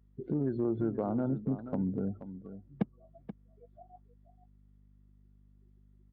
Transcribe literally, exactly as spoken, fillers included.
Du, wieso Silvana nicht mitkommen will.